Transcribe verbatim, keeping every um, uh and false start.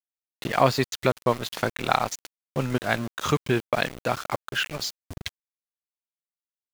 Die Aussichtsplattform ist verglast und mit einem Krüppelwalmdach abgeschlossen.